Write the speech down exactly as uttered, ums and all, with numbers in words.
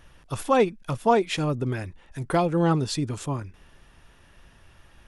"A fight! A fight!" shouted the men, and crowded around to see the fun.